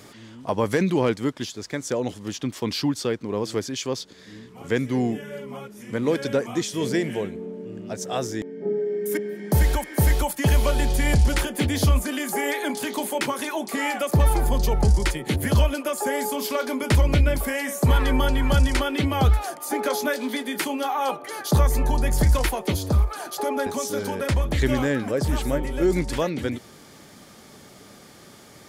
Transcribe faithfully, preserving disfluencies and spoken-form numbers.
Mhm. Aber wenn du halt wirklich, das kennst du ja auch noch bestimmt von Schulzeiten oder was weiß ich was, wenn du, wenn Leute da, dich so sehen wollen, als Asi. Fick auf, fick auf die Rivalität, betrete die Champs-Élysées im Trikot von Paris, okay, das Parfum von Job und Gautier. Wir rollen das Face und schlagen Beton in dein Face. Money, money, money, money, Mark. Zinker schneiden wie die Zunge ab. Straßenkodex, fick auf Vaterstab. Stimm dein Konzert und dein Body. Kriminellen, weißt du, wie ich meine? Irgendwann, wenn